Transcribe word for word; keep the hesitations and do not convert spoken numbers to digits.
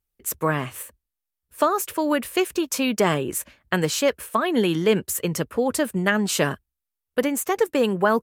its breath. Fast forward fifty-two days, and the ship finally limps into port of Nansha. But instead of being welcomed